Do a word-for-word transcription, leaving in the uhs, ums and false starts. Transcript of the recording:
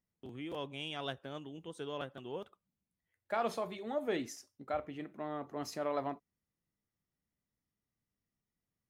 Tu viu alguém alertando, um torcedor alertando o outro? Cara, eu só vi uma vez um cara pedindo pra uma, pra uma senhora levantar.